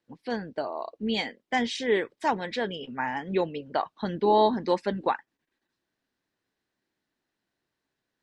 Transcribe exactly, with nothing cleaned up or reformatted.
份的面，但是在我们这里蛮有名的，很多很多分馆。